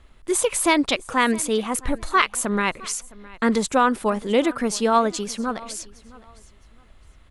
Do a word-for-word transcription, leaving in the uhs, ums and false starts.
This eccentric clemency has perplexed some writers, and has drawn forth ludicrous eulogies from others.